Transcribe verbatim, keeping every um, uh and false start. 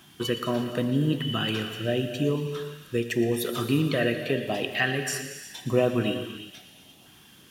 was accompanied by a video which was again directed by Alex Gregory.